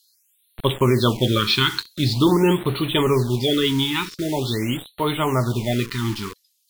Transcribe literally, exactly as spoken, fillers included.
odpowiedział Podlasiak i z dumnym poczuciem rozbudzonej niejasnej nadziei spojrzał na wyrwany kędzior.